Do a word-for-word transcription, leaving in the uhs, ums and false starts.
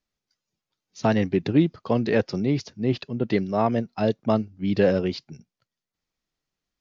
Seinen Betrieb konnte er zunächst nicht unter dem Namen Altmann wiedererrichten.